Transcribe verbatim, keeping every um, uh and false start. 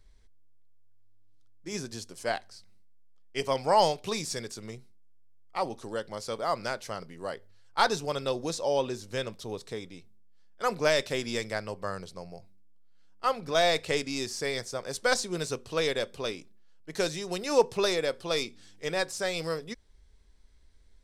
These are just the facts. If I'm wrong, please send it to me. I will correct myself. I'm not trying to be right. I just want to know what's all this venom towards K D. And I'm glad K D ain't got no burners no more. I'm glad K D is saying something, especially when it's a player that played. Because you, when you're a player that played in that same room, you